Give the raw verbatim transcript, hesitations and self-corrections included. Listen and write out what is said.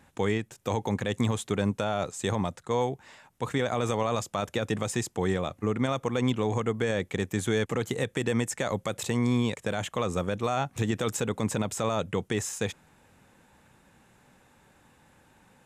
spojit toho konkrétního studenta s jeho matkou. Po chvíli ale zavolala zpátky a ty dva si spojila. Ludmila podle ní dlouhodobě kritizuje protiepidemická opatření, která škola zavedla. Ředitelce dokonce napsala dopis se